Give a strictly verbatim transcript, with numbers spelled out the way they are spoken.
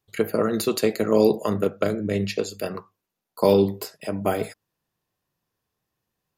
preferring to take a role on the backbenches when called a by